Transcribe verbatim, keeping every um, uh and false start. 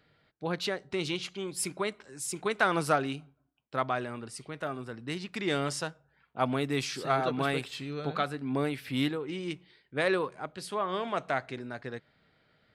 Porra, tinha, tem gente com cinquenta, cinquenta anos ali, trabalhando, cinquenta anos ali, desde criança. A mãe deixou, a mãe, por causa de mãe e filho. E, velho, a pessoa ama estar aquele, naquele...